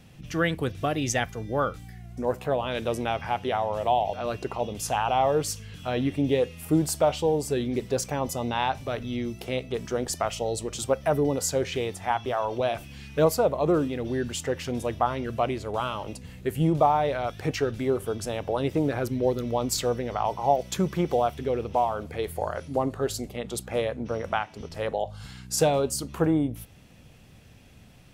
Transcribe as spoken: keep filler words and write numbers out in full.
drink with buddies after work. North Carolina doesn't have happy hour at all. I like to call them sad hours. Uh, you can get food specials, so you can get discounts on that, but you can't get drink specials, which is what everyone associates happy hour with. They also have other, you know, weird restrictions like buying your buddies around. If you buy a pitcher of beer, for example, anything that has more than one serving of alcohol, two people have to go to the bar and pay for it. One person can't just pay it and bring it back to the table. So it's a pretty